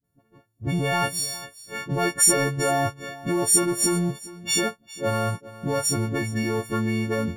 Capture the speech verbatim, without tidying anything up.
Yeah, like said, uh, you're citizens, yeah, uh, what's in the big deal for me then?